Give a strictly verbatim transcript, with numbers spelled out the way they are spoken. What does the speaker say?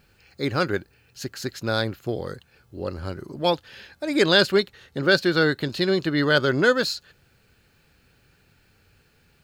eight hundred, six six nine, four one hundred. Walt, and again, last week, investors are continuing to be rather nervous